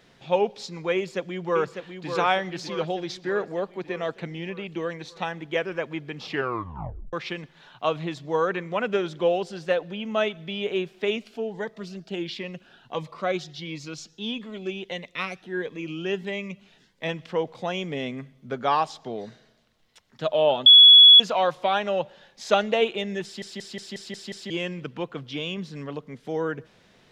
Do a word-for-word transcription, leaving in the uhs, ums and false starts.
hopes and ways that we were that we desiring were, to see the Holy Spirit work within our community during this time together that we've been sharing a portion of His Word. And one of those goals is that we might be a faithful representation of Christ Jesus, eagerly and accurately living and proclaiming the gospel to all. This is our final Sunday in this series in the book of James, and we're looking forward